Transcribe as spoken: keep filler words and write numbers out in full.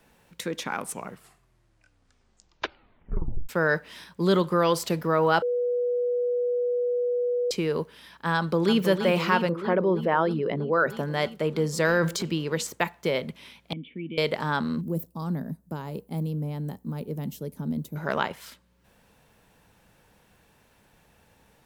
to a child's life. For little girls to grow up to um, believe that they have incredible value and worth, and that they deserve to be respected and treated um, with honor by any man that might eventually come into her life.